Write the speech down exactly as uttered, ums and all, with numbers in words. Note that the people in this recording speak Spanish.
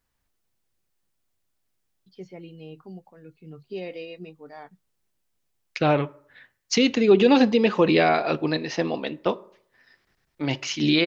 y que se alinee como con lo que uno quiere mejorar. Claro. Sí, te digo, yo no sentí mejoría alguna en ese momento. Me exilié